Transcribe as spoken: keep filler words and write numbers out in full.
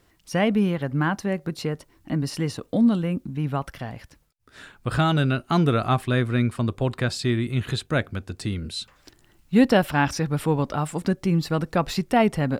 Zij beheren het maatwerkbudget en beslissen onderling wie wat krijgt. We gaan in een andere aflevering van de podcastserie in gesprek met de teams. Jutta vraagt zich bijvoorbeeld af of de teams wel de capaciteit hebben